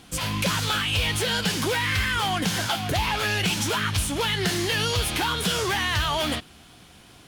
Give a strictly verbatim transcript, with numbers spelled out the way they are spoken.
Got my ear to the ground. A parody drops when the news comes around.